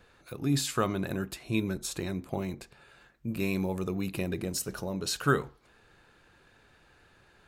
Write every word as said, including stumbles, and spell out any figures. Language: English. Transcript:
at least from an entertainment standpoint, game over the weekend against the Columbus Crew.